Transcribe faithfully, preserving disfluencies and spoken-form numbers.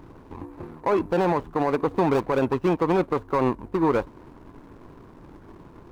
Hoy tenemos, como de costumbre, cuarenta y cinco minutos con figuras.